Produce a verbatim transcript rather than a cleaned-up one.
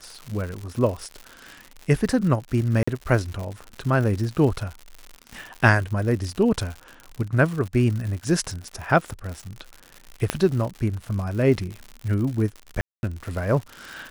parts, where it was lost, if it had not been made a present of to my lady's daughter, and my lady's daughter would never have been in existence to have the present, if it had not been for my lady, who, with pain and travail,